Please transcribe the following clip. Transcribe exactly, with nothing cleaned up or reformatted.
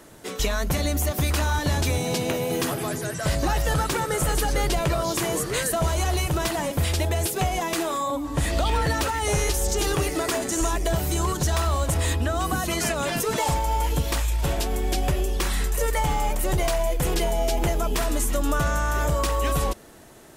Can't tell him if he call again. Life never promises a bed of roses, so I live my life the best way I know. Go on a vibes, chill with my brethren, what the future holds. Nobody's sure today, today, today, today. Never promise tomorrow.